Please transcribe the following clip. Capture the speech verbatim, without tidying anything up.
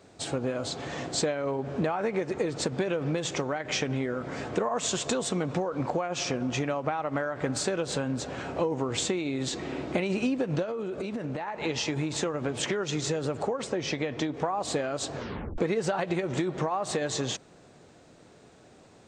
for this. So now I think it, it's a bit of misdirection here. There are still some important questions, you know, about American citizens overseas, and he, even though even that issue he sort of obscures. He says, of course they should get due process, but his idea of due process is